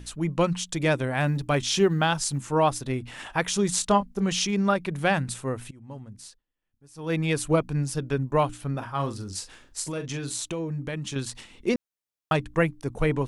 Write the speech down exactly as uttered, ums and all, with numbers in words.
We bunched together and, by sheer mass and ferocity, actually stopped the machine-like advance for a few moments. Miscellaneous weapons had been brought from the houses, sledges, stone benches. In might break the Quabo